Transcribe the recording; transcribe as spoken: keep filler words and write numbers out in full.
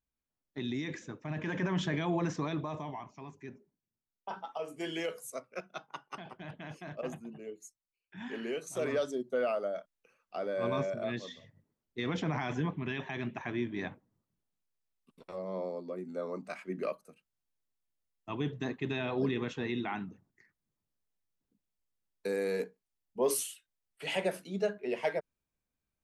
اللي يكسب، فانا كده كده مش هجاوب ولا سؤال بقى طبعا، خلاص كده. قصدي اللي يخسر. قصدي اللي يخسر. اللي يخسر خلاص. يعزم التاني على على خلاص قهوة ماشي. طبعا. يا باشا انا هعزمك من غير حاجه، انت حبيبي يعني. اه والله، لا وانت حبيبي اكتر. طب ابدا كده، قول يا باشا ايه اللي عندك. آه، بص، في حاجة في ايدك، هي حاجة